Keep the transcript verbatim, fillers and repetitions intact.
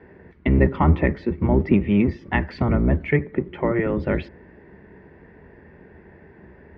In the context of multiviews, axonometric pictorials are